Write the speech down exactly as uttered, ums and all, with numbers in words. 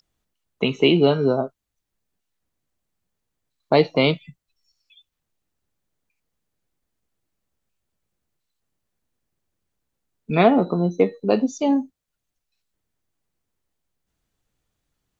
Tem seis anos, ó. Faz tempo. Não, eu comecei a faculdade esse ano.